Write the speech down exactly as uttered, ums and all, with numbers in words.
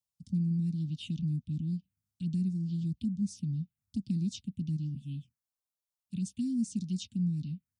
К нему Марья вечернюю порой одаривал ее то бусами, то колечко подарил ей. Растаяло сердечко Марьи,